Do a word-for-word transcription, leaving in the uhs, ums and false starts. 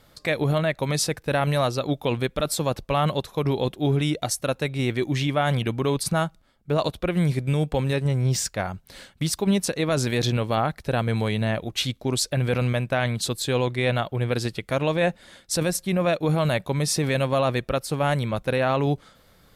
uhelné komise, která měla za úkol vypracovat plán odchodu od uhlí a strategii využívání do budoucna, byla od prvních dnů poměrně nízká. Výzkumnice Iva Zvěřinová, která mimo jiné učí kurz environmentální sociologie na Univerzitě Karlově, se ve stínové uhelné komisi věnovala vypracování materiálů,